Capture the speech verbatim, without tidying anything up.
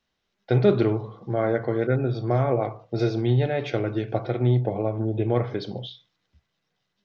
Tento druh má jako jeden z mála ze zmíněné čeledi patrný pohlavní dimorfismus.